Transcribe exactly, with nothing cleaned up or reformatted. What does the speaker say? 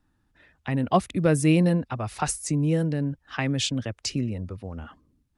einen oft übersehenen, aber faszinierenden heimischen Reptilienbewohner.